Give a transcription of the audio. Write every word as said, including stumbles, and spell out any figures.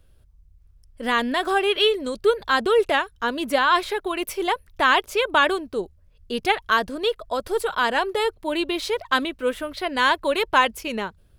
রান্নাঘরের এই নতুন আদলটা আমি যা আশা করেছিলাম তার চেয়ে বাড়ন্ত। এটার আধুনিক অথচ আরামদায়ক পরিবেশের আমি প্রশংসা না করে পারছি না।